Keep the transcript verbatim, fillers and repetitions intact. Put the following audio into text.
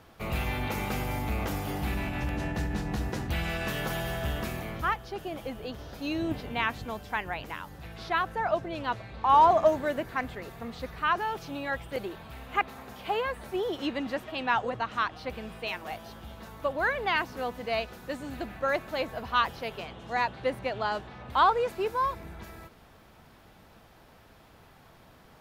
Hot chicken is a huge national trend right now. Shops are opening up all over the country, from Chicago to New York City. Heck, K F C even just came out with a hot chicken sandwich. But we're in Nashville today. This is the birthplace of hot chicken. We're at Biscuit Love. All these people,